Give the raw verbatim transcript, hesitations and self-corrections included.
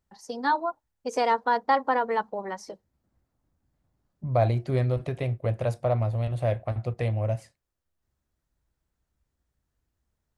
sin agua y será fatal para la población. Vale, ¿y tú en dónde te encuentras para más o menos saber cuánto te demoras?